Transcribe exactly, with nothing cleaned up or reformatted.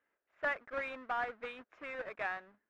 Set green by V two again.